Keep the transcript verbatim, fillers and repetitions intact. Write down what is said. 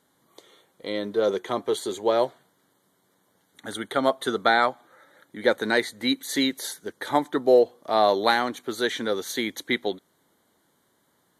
and uh, the compass as well. As we come up to the bow, you've got the nice deep seats, the comfortable uh, lounge position of the seats. People